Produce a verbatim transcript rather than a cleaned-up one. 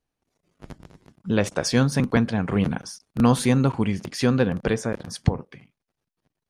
La estación se encuentra en ruinas, no siendo jurisdicción de la empresa de transporte.